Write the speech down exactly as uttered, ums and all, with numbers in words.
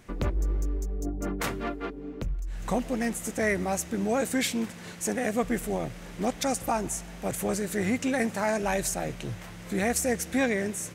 Components today must be more efficient than ever before, not just once, but for the vehicle entire life cycle. We have the experience